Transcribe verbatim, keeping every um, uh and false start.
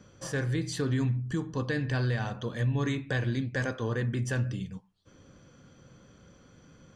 servizio di un più potente alleato e morì per l'imperatore bizantino.